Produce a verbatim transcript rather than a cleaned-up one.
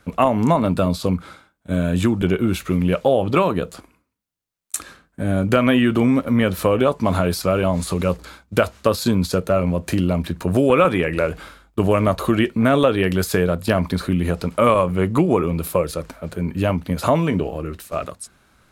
en annan än den som eh, gjorde det ursprungliga avdraget. Eh, denna E U-dom medförde att man här i Sverige ansåg att detta synsätt även var tillämpligt på våra regler, då våra nationella regler säger att jämkningsskyldigheten övergår under förutsättning att en jämkningshandling då har utfärdats.